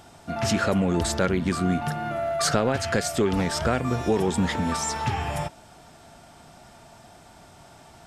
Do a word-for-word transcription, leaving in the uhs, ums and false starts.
ціха мовіў стары езуіт, схаваць касцёльныя скарбы ў розных месцах.